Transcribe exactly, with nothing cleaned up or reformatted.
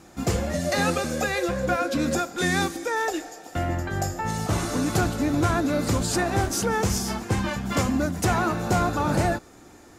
Everything about you's uplifting. When you touch me, mine is so senseless. From the top of my head